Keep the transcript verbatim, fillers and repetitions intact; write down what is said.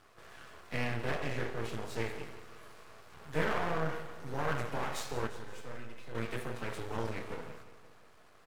And that is your personal safety. There are large box stores that are starting to carry different types of welding equipment.